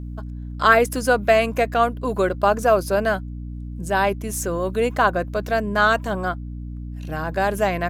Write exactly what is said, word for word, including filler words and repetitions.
आयज तुजो bank account उगडपाक जावचो ना. जाय तीं सगळीं कागदपत्रां नात हांगां. रागार जायनाका.